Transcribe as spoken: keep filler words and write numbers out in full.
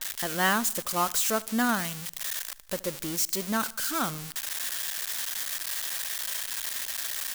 At last the clock struck nine, but the beast did not come.